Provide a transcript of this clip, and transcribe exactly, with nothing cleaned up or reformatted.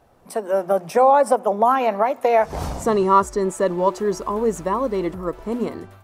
To the, the jaws of the lion right there. Sunny Hostin said Walters always validated her opinion.